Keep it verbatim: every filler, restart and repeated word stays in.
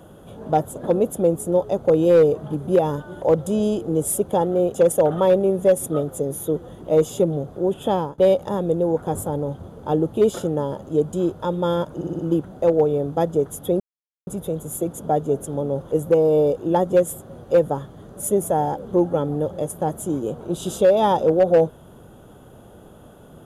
but commitment no ekoye bibia odi ne sika ne chese o mine investment so e hwemu wo hwa de amene wo kasa no allocation na yedi ama leap ewo yen budget twenty twenty-six budget mono is the largest ever since our program no started. In Shishaya ewo ho